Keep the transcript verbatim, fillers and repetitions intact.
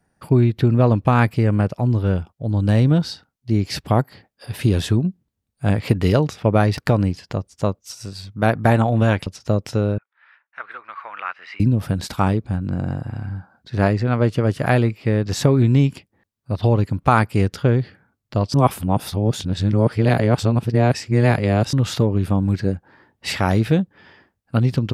groeide toen wel een paar keer met andere ondernemers die ik sprak via Zoom, uh, gedeeld, waarbij ze kan niet. Dat, dat is bij, bijna onwerkelijk. Dat uh, heb ik het ook nog gewoon laten zien, of in Stripe. En uh, toen zei ze, nou weet je wat je eigenlijk, uh, dat is zo uniek, dat hoorde ik een paar keer terug, dat nog vanaf de hoogste, dus een oorgelaaid, dan of het eerste gelaaid, een story van moeten schrijven. En dan niet om te